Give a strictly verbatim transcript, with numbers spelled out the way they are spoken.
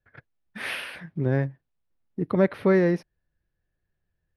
né? E como é que foi aí?